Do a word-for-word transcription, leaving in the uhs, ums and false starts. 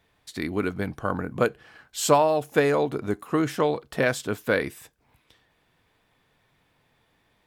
He would have been permanent. But Saul failed the crucial test of faith.